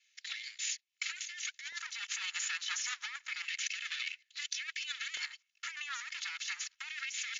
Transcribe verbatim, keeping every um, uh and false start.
Essentials you're well prepared to get away. Like European Red Hat. Premium mortgage options, better rates.